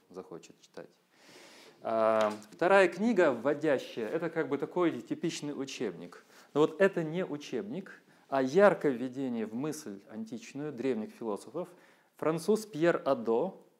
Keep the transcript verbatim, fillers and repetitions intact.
захочет читать. Вторая книга, вводящая, это как бы такой типичный учебник. Но вот это не учебник, а яркое введение в мысль античную древних философов. Француз Пьер Адо,